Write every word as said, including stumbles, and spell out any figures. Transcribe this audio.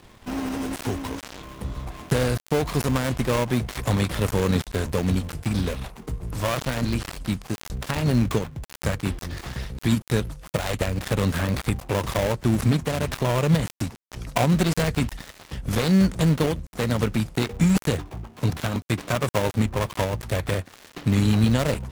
Fokus. Der Fokus am Montagabend, am Mikrofon ist der Dominik Filler. Wahrscheinlich gibt es keinen Gott, sagen Schweizer Freidenker und hängen Plakate auf mit dieser klaren Message. Andere sagen, wenn ein Gott, dann aber bitte unseren und kämpfen ebenfalls mit Plakaten gegen neue Minarette.